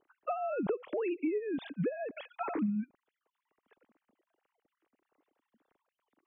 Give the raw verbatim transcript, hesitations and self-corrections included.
Uh, the point is that, um...